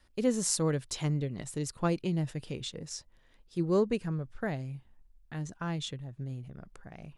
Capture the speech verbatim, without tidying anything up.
It is a sort of tenderness that is quite inefficacious. He will become a prey, as I should have made him a prey.